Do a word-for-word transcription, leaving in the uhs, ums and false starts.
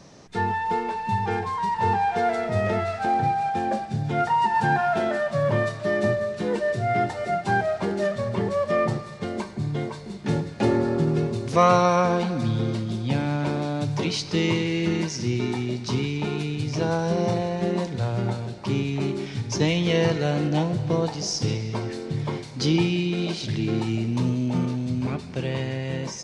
Vai minha tristeza e diz a ela que sem ela não pode ser. Diz-lhe numa prece